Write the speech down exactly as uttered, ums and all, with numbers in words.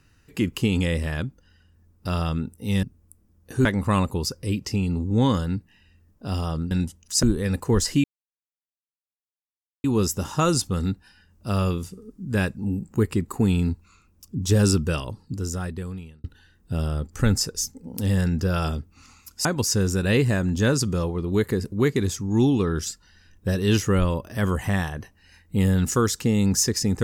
wicked King Ahab. Um, in Second Chronicles eighteen one, um, and so, and of course he he was the husband of that wicked queen Jezebel, the Zidonian uh, princess, and uh, the Bible says that Ahab and Jezebel were the wicked, wickedest rulers that Israel ever had. In First Kings sixteen